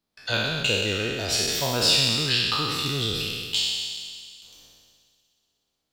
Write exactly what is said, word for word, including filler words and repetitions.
Qu'adhérer à cette formation logico-philosophique.